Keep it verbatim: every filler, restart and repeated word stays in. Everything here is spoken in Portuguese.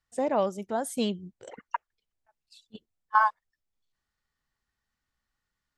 prazerosa. Então, assim,